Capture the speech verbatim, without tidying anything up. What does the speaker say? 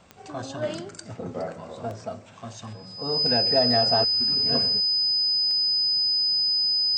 Kosong. Kosong. Kosong. Oh, berarti hanya satu.